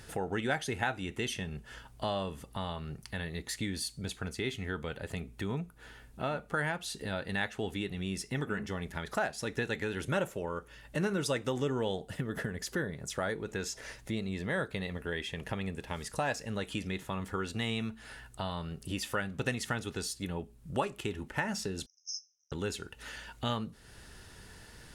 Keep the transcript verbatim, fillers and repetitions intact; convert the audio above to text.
for, where you actually have the addition of, um, and excuse mispronunciation here, but I think Duong, uh, perhaps, uh, an actual Vietnamese immigrant joining Tommy's class. Like, like there's metaphor, and then there's like the literal immigrant experience, right? With this Vietnamese American immigration coming into Tommy's class, and like he's made fun of for his name. Um, he's friend, but then he's friends with this, you know, white kid who passes, the lizard. Um,